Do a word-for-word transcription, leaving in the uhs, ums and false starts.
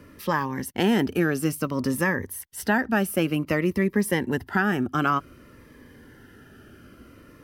flowers, and irresistible desserts. Start by saving thirty-three percent with Prime on all